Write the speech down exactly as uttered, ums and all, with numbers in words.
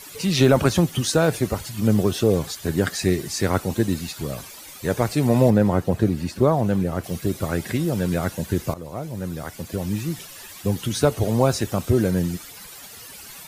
Si, j'ai l'impression que tout ça fait partie du même ressort, c'est-à-dire que c'est, c'est raconter des histoires. Et à partir du moment où on aime raconter les histoires, on aime les raconter par écrit, on aime les raconter par l'oral, on aime les raconter en musique. Donc tout ça, pour moi, c'est un peu la même.